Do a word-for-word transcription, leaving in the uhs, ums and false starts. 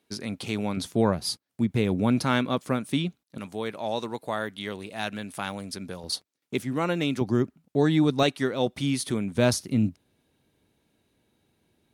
and K ones for us. We pay a one-time upfront fee and avoid all the required yearly admin filings and bills. If you run an angel group or you would like your L Ps to invest in